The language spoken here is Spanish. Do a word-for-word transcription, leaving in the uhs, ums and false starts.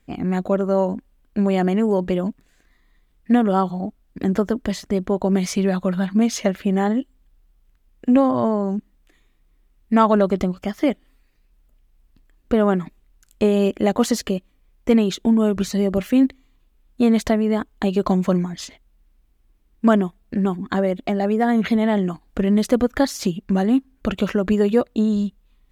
eh, me acuerdo muy a menudo, pero no lo hago. Entonces, pues de poco me sirve acordarme si al final no, no hago lo que tengo que hacer. Pero bueno, eh, la cosa es que tenéis un nuevo episodio por fin y en esta vida hay que conformarse. Bueno, no, a ver, en la vida en general no, pero en este podcast sí, ¿vale? Porque os lo pido yo y